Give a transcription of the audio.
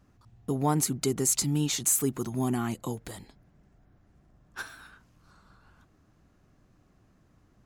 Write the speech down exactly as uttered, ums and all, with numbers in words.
The ones who did this to me should sleep with one eye open.